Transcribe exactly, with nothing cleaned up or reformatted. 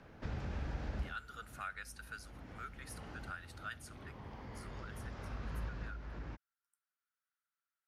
Die anderen Fahrgäste versuchten möglichst unbeteiligt reinzublicken, so als hätten sie nichts bemerkt.